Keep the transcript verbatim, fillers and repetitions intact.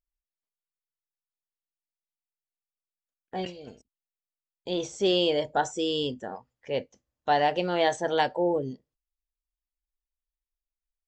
Ay, y sí, despacito. Que, ¿para qué me voy a hacer la cool?